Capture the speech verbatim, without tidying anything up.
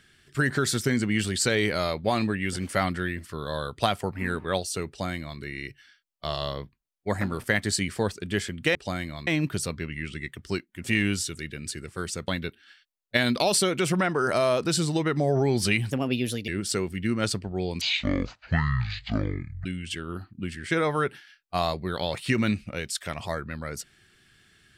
precursor things that we usually say. Uh, one, we're using Foundry for our platform here. We're also playing on the uh, Warhammer Fantasy fourth Edition game, playing on the game, because some people usually get complete confused if they didn't see the first I played it. And also, just remember, uh, this is a little bit more rulesy than what we usually do. So if we do mess up a rule, and so please don't lose your lose your shit over it. Uh, we're all human. It's kind of hard to memorize.